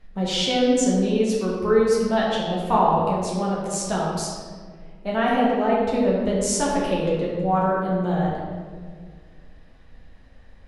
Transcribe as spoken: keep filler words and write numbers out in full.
My shins and knees were bruised much in the fall against one of the stumps, and I had like to have been suffocated in water and mud.